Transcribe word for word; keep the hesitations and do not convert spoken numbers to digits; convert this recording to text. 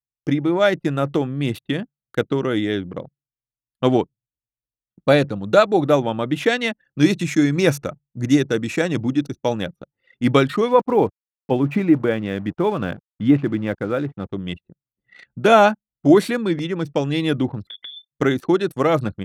пребывайте на том месте, которое я избрал. Вот. Поэтому, да, Бог дал вам обещание, но есть еще и место, где это обещание будет исполняться. И большой вопрос, получили бы они обетованное, если бы не оказались на том месте. Да, после мы видим исполнение Духом. Происходит в разных местах.